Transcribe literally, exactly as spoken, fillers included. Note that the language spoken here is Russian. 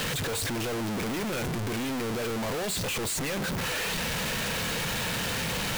Кажется, уезжали из Берлина, в Берлине ударил мороз, пошел снег.